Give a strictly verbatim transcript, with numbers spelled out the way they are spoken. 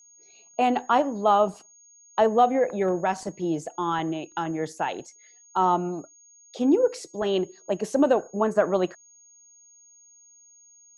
And I love, I love your, your recipes on, on your site. Um, can you explain like some of the ones that really